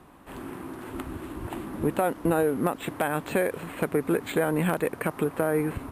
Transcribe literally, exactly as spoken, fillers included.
We don't know much about it. As I said, we've literally only had it a couple of days.